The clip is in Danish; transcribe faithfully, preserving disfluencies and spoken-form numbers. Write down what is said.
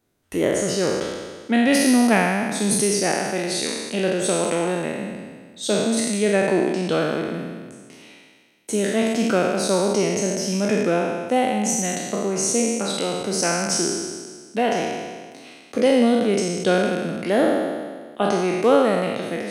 Det er altid sjovt. Men hvis du nogle gange synes, det er svært at falde i søvn, eller du sover dårligt om natten, så husk lige at være god i din døgnrytme. Det er rigtig godt at sove det antal timer, du bør hver eneste nat og gå i seng og stå op på samme tid hver dag. På den måde bliver din døgnrytme glad, og det vil både være nemt at falde